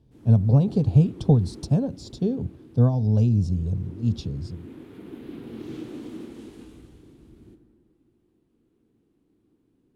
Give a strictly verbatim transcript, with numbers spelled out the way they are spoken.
And a blanket hate towards tenants, too. They're all lazy and leeches.